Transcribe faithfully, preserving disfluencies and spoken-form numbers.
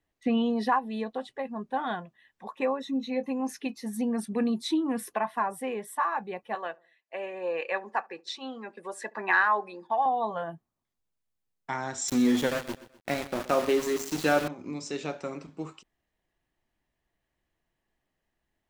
Sim, já vi. Eu tô te perguntando, porque hoje em dia tem uns kitzinhos bonitinhos para fazer, sabe? Aquela é, é um tapetinho que você põe algo, e enrola. Ah, sim, eu já vi. É, então talvez esse já não não seja tanto porque